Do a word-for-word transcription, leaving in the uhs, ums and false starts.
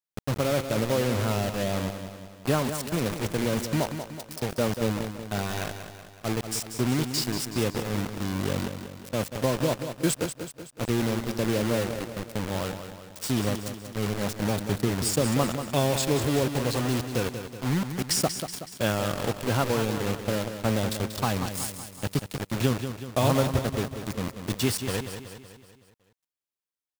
förra veckan, det var ju den här eh, granskningen på italiensk mat. Så den som eh, Alex Dominici skrev om i eh, Svenska Dagbladet. Just det. Att det är någon italienare som har synat med den ganska matkultur med sömmarna. Ja, slås hål på massa myter. Mm, exakt. Eh, och det här var ju en Financial Times artikel. Ja, han hade plockat ut liksom, the gist of it.